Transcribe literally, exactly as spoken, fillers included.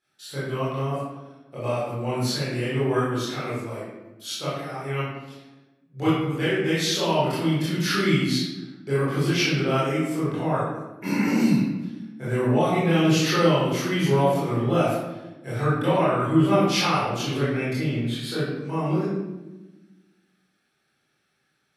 So going off about the one in San Diego where it was kind of like stuck out, you know, what they, they saw between two trees, they were positioned about eight foot apart. And they were walking down this trail, and the trees were off to their left. And her daughter, who was not a child, she was like nineteen, she said, "Mom, look at